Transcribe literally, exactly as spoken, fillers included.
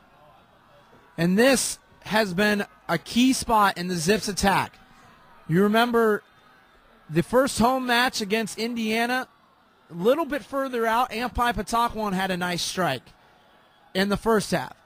And this has been a key spot in the Zips attack. You remember the first home match against Indiana, a little bit further out, Ampi Patakawan had a nice strike in the first half.